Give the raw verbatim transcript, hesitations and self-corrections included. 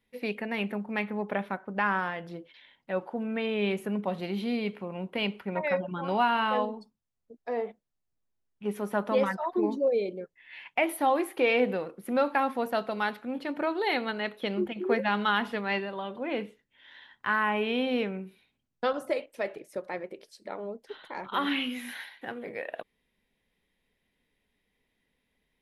fica, né? Então, como é que eu vou para a faculdade? É o começo, eu não posso dirigir por um tempo, porque meu É, carro é manual. é. Porque se fosse E é só um automático, joelho. é só o esquerdo. Se meu carro fosse automático, não tinha problema, né? Porque não tem que coisar a marcha, mas é logo esse. Aí, Vamos ter, tu vai ter, seu pai vai ter que te dar um outro carro. ai, amiga,